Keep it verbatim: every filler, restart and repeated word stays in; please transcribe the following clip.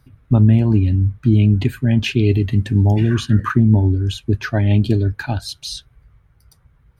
Mammalian, being differentiated into molars and premolars with triangular cusps.